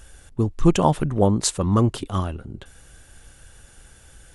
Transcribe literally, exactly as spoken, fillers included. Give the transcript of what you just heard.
We'll put off at once for Monkey Island.